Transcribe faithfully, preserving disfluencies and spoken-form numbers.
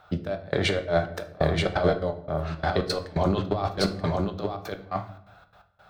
víte, že, že Helio je celkem hodnotová firma, hodnotová firma